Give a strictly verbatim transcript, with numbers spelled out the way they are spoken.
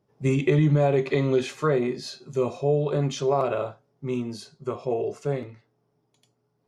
The idiomatic English phrase "the whole enchilada" means the whole thing.